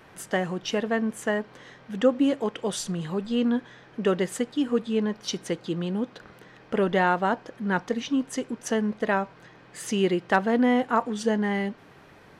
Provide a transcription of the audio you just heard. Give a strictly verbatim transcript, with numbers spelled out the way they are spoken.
července v době od osmi hodin do deseti hodin třicet minut prodávat na tržnici u centra sýry tavené a uzené,